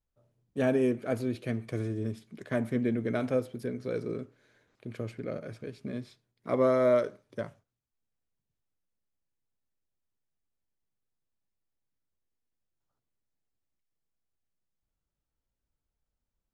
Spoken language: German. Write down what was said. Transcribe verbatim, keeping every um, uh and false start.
Ja, nee, also ich kenne tatsächlich nicht, keinen Film, den du genannt hast, beziehungsweise den Schauspieler erst recht nicht. Aber ja.